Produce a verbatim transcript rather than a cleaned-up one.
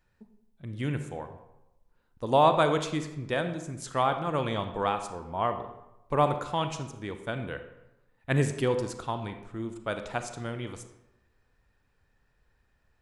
and uniform. The law by which he is condemned is inscribed not only on brass or marble, but on the conscience of the offender, and his guilt is calmly proved by the testimony of a